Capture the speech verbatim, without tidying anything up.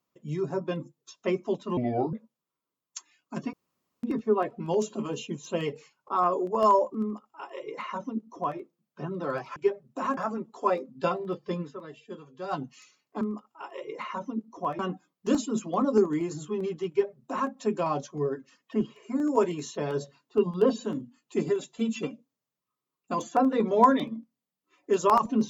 You have been faithful to the Lord. I think if you're like most of us, you'd say, uh, well, I haven't quite been there. I get back. I haven't quite done the things that I should have done. And I haven't quite done. This is one of the reasons we need to get back to God's word, to hear what he says, to listen to his teaching. Now, Sunday morning is often